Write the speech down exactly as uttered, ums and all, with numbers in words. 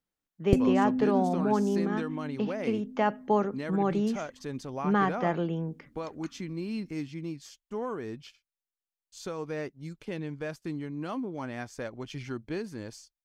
de Well, so teatro business owners send homónima their money away, escrita por never to be Maurice touched and to lock it up. Maeterlinck. But what you need is you need storage so that you can invest in your number one asset, which is your business,